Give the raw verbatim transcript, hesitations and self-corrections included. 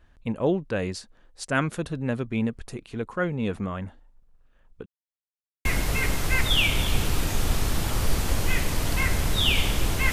In old days, Stamford had never been a particular crony of mine. But